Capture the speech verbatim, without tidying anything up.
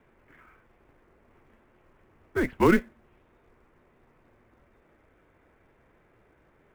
Thanks, buddy.